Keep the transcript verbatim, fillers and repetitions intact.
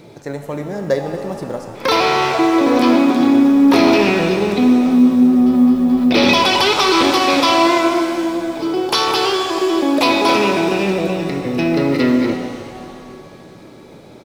Kecilin volumenya, diamond itu masih berasa.